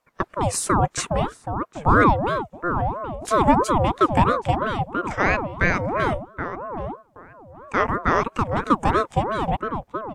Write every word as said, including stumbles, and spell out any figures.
अपनी सोच में, बाल में, जीवन जीने के तरीके में, खान पान में, कारोबार करने के तरीके में